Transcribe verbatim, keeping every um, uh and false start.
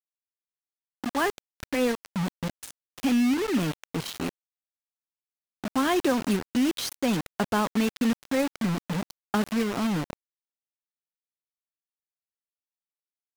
What prayer points can you make this year? Why don't you each think about making a prayer commitment of your own?